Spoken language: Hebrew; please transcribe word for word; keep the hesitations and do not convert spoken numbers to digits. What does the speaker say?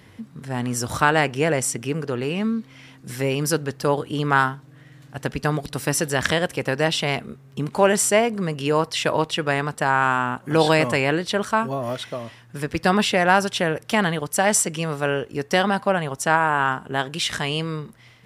ואני זוכה להגיע להישגים גדולים, ואם זאת בתור אימא, אתה פתאום תופס את זה אחרת, כי אתה יודע שעם כל הישג מגיעות שעות שבהם אתה לא רואה את הילד שלך. וואו, אשכרה. ופתאום השאלה הזאת של, כן, אני רוצה הישגים, אבל יותר מהכל אני רוצה להרגיש חיים